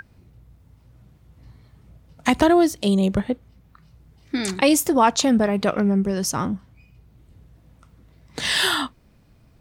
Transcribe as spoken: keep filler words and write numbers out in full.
I thought it was A Neighborhood. Hmm. I used to watch him, but I don't remember the song.